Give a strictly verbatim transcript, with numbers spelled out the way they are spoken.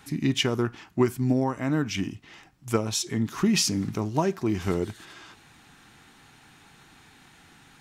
each other with more energy, thus increasing the likelihood